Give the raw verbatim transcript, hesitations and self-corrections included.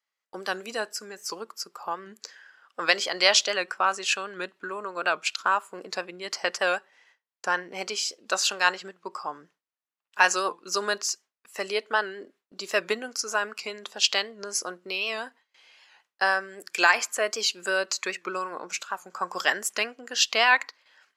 um dann wieder zu mir zurückzukommen. Und wenn ich an der Stelle quasi schon mit Belohnung oder Bestrafung interveniert hätte, dann hätte ich das schon gar nicht mitbekommen. Also somit verliert man die Verbindung zu seinem Kind, Verständnis und Nähe. Ähm, gleichzeitig wird durch Belohnung und Bestrafung Konkurrenzdenken gestärkt.